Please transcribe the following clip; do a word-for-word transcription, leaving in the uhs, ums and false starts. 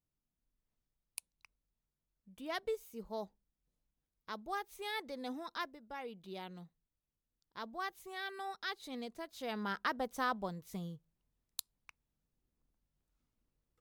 Dua bi si hɔ. Aboateɛ de ne ho abebare dua no. Aboateɛ no atwe ne tɛkrɛma abɛto abɔnten.